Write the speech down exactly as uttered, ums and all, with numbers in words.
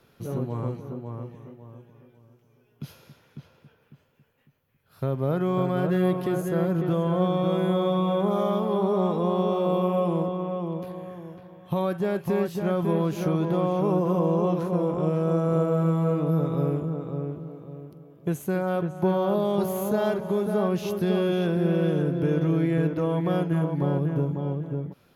خبر اومده که سردار حاجتش روا شد مثل عباس سر گذاشته به روی دامن مادر.